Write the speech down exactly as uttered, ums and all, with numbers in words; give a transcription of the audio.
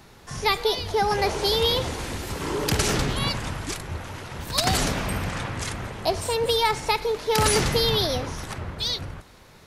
Second kill in the series. It's gonna be our second kill in the series.